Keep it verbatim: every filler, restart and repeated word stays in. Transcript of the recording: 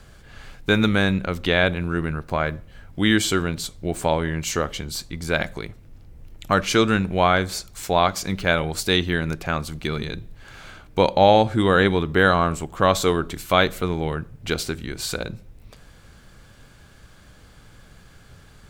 Then the men of Gad and Reuben replied, "We, your servants, will follow your instructions exactly. Our children, wives, flocks, and cattle will stay here in the towns of Gilead. But all who are able to bear arms will cross over to fight for the Lord, just as you have said."